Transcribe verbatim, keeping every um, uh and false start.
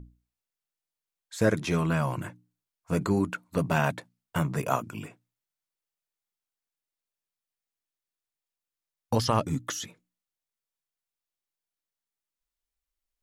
Sergio Leone, The Good, the Bad, and the Ugly. Osa yksi.